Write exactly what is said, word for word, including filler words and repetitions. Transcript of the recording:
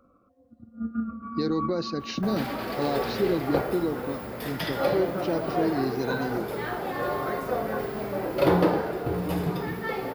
Иара убас аҽны, ауааԥсыратә иатәылақәа рынцәахәы-ҿаԥхьа еизараны иҟоуп.